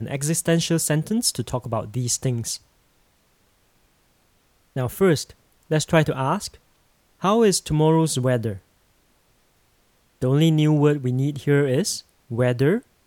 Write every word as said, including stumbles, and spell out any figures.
an existential sentence to talk about these things. Now first, let's try to ask, how is tomorrow's weather? The only new word we need here is weather